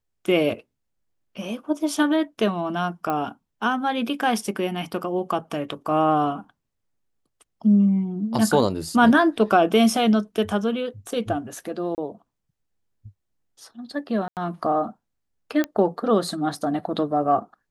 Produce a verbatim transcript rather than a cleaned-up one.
で、英語で喋ってもなんか、あんまり理解してくれない人が多かったりとか、うん、あ、なんか、そうなんですまあ、ね。なんとか電車に乗ってたどり着いたんですけど、その時はなんか、結構苦労しましたね、言葉が。